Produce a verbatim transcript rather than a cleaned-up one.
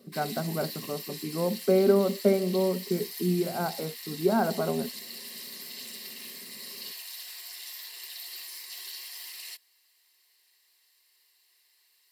Me encanta jugar estos juegos contigo, pero tengo que ir a estudiar para un...